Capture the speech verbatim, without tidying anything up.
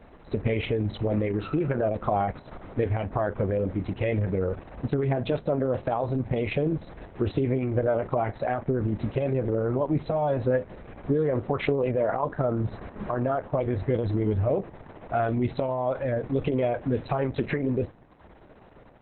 to patients when they receive venetoclax, they've had prior covalent B T K inhibitor. And so we had just under one thousand patients receiving venetoclax after a B T K inhibitor. And what we saw is that really, unfortunately, their outcomes are not quite as good as we would hope. Um, we saw, uh, looking at the time to treatment